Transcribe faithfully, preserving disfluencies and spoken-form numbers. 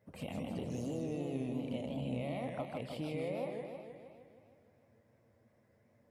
Okay, I'm going to zoom in here. Okay, here.